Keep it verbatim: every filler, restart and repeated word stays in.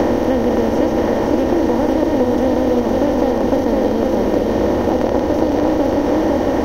लेकिन बहुत सारे लोग हैं जो यहाँ पर पसंद नहीं करते।